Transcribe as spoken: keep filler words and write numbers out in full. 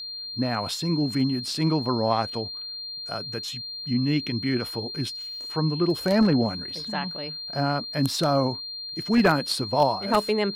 now, a single vineyard, single varietal uh, that's unique and beautiful is from the little family wineries. Exactly. Uh, and so if we don't survive... You're helping them